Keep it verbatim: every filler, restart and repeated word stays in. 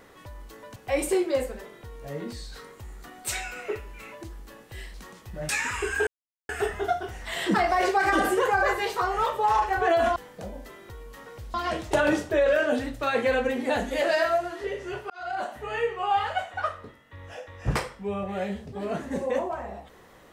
É isso aí mesmo, né? É isso? Aí vai devagarzinho pra ver se eles falam, não volta, mano. Tá bom. Ai. Tava esperando a gente falar que era brincadeira, ela a gente só falou, foi embora. Boa, mãe. Boa. Boa, é.